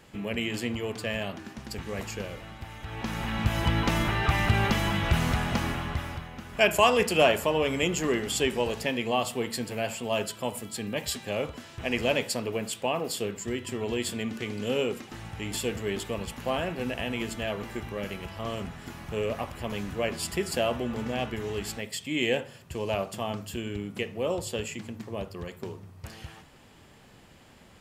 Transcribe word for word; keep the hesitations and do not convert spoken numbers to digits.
When he is in your town, it's a great show. And finally today, following an injury received while attending last week's International AIDS Conference in Mexico, Annie Lennox underwent spinal surgery to release an impinged nerve. The surgery has gone as planned and Annie is now recuperating at home. Her upcoming Greatest Hits album will now be released next year to allow time to get well so she can promote the record.